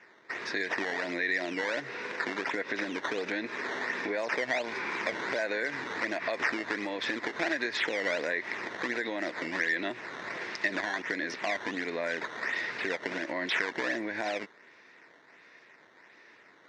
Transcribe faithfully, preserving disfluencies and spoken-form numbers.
So you'll see our young lady Andrea, who just represent the children. We also have a feather in an up swooping motion to kind of just show that like things are going up from here, you know? And the handprint is often utilized to represent orange purple. And we have